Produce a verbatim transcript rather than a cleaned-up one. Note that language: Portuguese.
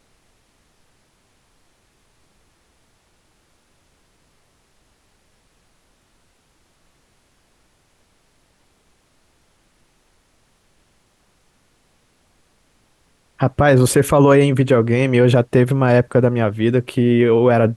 Rapaz, você falou aí em videogame, eu já teve uma época da minha vida que eu era